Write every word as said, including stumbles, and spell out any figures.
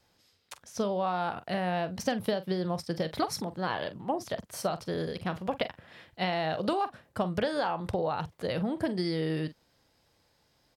Så eh, bestämde vi att vi måste typ slåss mot den här monstret så att vi kan få bort det. Eh, och då kom Brian på att hon kunde ju